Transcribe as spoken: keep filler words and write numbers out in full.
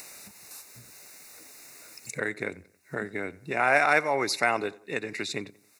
Very good. Very good. Yeah, I, I've always found it, it interesting to